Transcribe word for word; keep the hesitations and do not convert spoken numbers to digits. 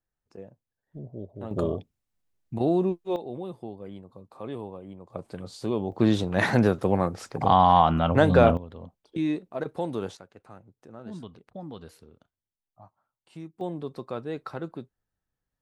て、ほうほうほうなんか、ボールは重い方がいいのか軽い方がいいのかっていうのはすごい僕自身悩んでたところなんですけど。ああ、なるほど、なるほど。あれポンドでしたっけ単位って何でしたっけ？ポンドで、ポンドです。あ、きゅうポンドとかで軽く